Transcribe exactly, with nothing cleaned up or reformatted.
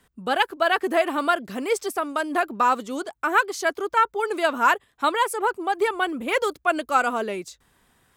बरख बरख धरि हमर घनिष्ठ सम्बन्धक बावजूद अहाँक शत्रुतापूर्ण व्यवहार हमरा सभक मध्य मनभेद उत्पन्न कऽ रहल अछि।